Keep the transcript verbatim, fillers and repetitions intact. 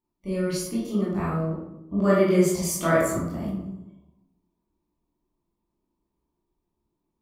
they were speaking about what it is to start something.